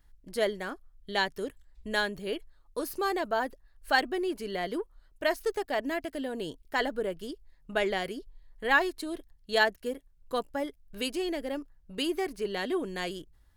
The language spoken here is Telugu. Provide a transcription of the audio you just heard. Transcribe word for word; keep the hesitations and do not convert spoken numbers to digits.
జల్నా, లాతుర్, నాందేడ్, ఉస్మానాబాద్, పర్భని జిల్లాలు ప్రస్తుత కర్ణాటకలోని కలబురగి, బళ్లారి, రాయచూర్, యాద్గిర్, కొప్పల్, విజయనగరం, బీదర్ జిల్లాలు ఉన్నాయి.